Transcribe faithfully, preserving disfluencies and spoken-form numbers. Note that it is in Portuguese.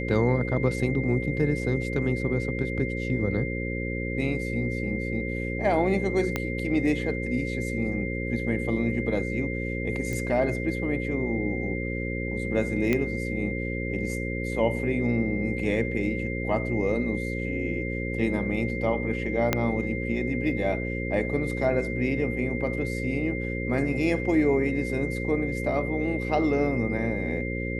Então acaba sendo muito interessante também sob essa perspectiva, né? Sim, sim, sim, sim. É, a única coisa que, que me deixa triste, assim, principalmente falando de Brasil, é que esses caras, principalmente o, o- os brasileiros, assim, eles sofrem um, um gap aí de quatro anos de treinamento e tal pra chegar na Olimpíada e brilhar. Aí quando os caras brilham, vem o patrocínio, mas ninguém apoiou eles antes quando eles estavam ralando, né?